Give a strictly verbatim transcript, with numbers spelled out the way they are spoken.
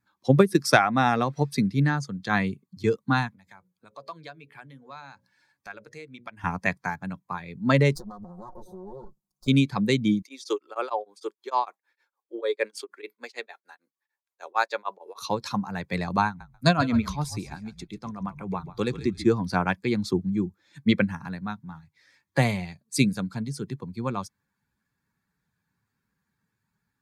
ผมไปศึกษามาแล้วพบสิ่งที่น่าสนใจเยอะมากนะครับแล้วก็ต้องย้ำอีกครั้งนึงว่าแต่ละประเทศมีปัญหาแตกต่างกันออกไปไม่ได้จะมาบอกว่าโอ้โหที่นี่ทำได้ดีที่สุดแล้วเราสุดยอดอวยกันสุดฤทธิ์ไม่ใช่แบบนั้นแต่ว่าจะมาบอกว่าเขาทำอะไรไปแล้วบ้างแน่นอนยังมีข้อเสียมีจุดที่ต้องระมัดระวังตัวเลขผู้ติดเชื้อของสหรัฐก็ยังสูงอยู่มีปัญหาอะไรมากมายแต่สิ่งสำคัญที่สุดที่ผมคิดว่าเรา